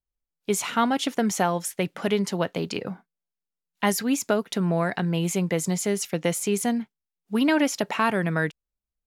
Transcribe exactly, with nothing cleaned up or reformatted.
is how much of themselves they put into what they do. As we spoke to more amazing businesses for this season, we noticed a pattern emerge.